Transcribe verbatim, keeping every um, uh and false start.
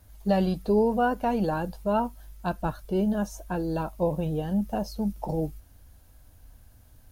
La litova kaj latva apartenas al la orienta subgrupo.